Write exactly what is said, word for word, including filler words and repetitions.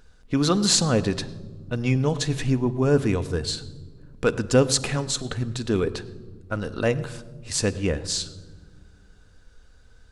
He was undecided and knew not if he were worthy of this, but the doves counselled him to do it, and at length he said yes.